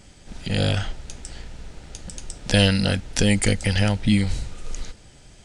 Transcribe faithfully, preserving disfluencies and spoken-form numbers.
Yeah, then I think I can help you.